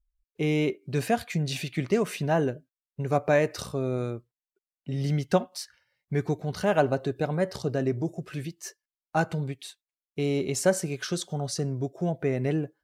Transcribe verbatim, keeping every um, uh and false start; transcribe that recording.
et de faire qu'une difficulté, au final, ne va pas être euh, limitante, mais qu'au contraire, elle va te permettre d'aller beaucoup plus vite à ton but. Et, et ça, c'est quelque chose qu'on enseigne beaucoup en P N L,